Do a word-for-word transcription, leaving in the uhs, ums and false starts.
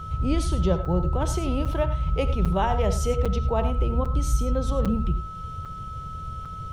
Isso, de acordo com a CINFRA, equivale a cerca de quarenta e uma piscinas olímpicas.